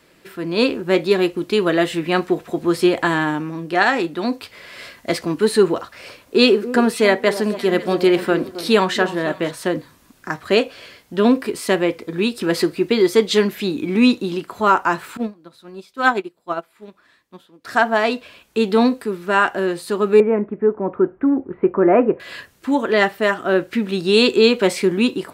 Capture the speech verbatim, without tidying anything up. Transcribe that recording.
va dire écoutez, voilà, je viens pour proposer un manga et donc est-ce qu'on peut se voir? Et comme c'est la personne qui répond au téléphone qui est en charge de la personne après, donc ça va être lui qui va s'occuper de cette jeune fille. Lui, il y croit à fond dans son histoire, il y croit à fond dans son travail et donc va euh, se rebeller un petit peu contre tous ses collègues pour la faire euh, publier, et parce que lui, il croit